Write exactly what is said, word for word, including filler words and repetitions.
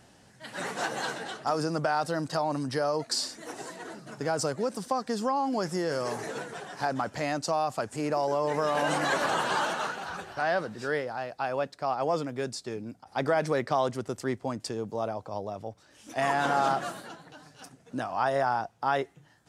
I was in the bathroom telling him jokes. The guy's like, what the fuck is wrong with you? Had my pants off, I peed all over him. I have a degree. I, I went to college. I wasn't a good student. I graduated college with a three point two blood alcohol level. And, uh, no, I, uh, I,